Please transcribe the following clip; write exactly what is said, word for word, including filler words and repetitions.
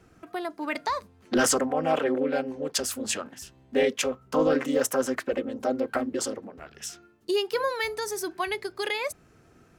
en la pubertad. Las hormonas regulan muchas funciones. De hecho, todo el día estás experimentando cambios hormonales. ¿Y en qué momento se supone que ocurre esto?